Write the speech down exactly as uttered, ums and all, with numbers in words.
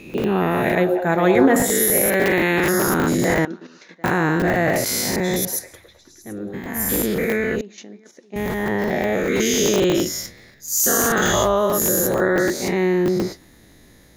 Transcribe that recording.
you know, I've got all your messages, and um, the messages, and so forward, and